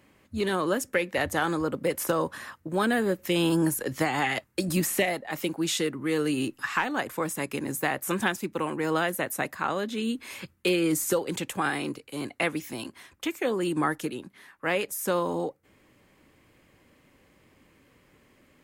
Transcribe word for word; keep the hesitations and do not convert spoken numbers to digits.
You know, let's break that down a little bit. So one of the things that you said, I think we should really highlight for a second is that sometimes people don't realize that psychology is so intertwined in everything, particularly marketing, right? So